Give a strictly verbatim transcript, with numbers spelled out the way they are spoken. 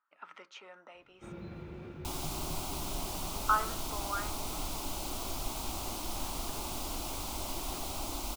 of the Chum babies. I was born